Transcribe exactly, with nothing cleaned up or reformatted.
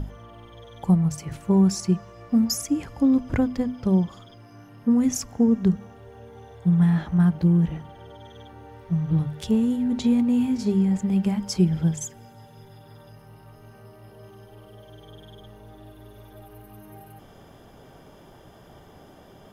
como se fosse um círculo protetor, um escudo, uma armadura, um bloqueio de energias negativas.